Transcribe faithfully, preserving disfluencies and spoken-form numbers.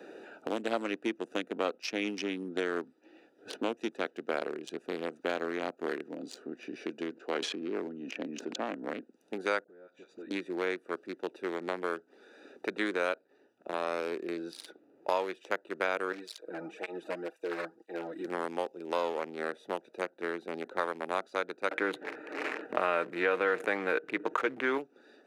I wonder how many people think about changing their smoke detector batteries if they have battery-operated ones, which you should do twice a year when you change the time, right? Exactly. That's just an easy way for people to remember to do that, uh, is always check your batteries and change them if they're, you know, even remotely low on your smoke detectors and your carbon monoxide detectors. Uh, the other thing that people could do